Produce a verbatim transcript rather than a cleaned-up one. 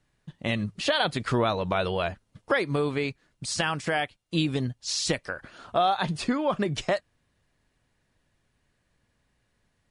And shout out to Cruella, by the way. Great movie. Soundtrack, even sicker. Uh, I do want to get